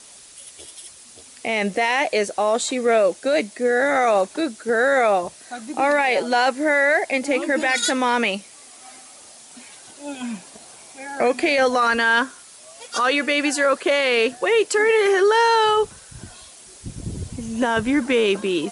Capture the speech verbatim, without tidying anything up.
And that is all she wrote. Good girl. Good girl. All right, love her and take her back to mommy. Okay, Alana. All your babies are okay. Wait, turn it. Hello. Love your babies.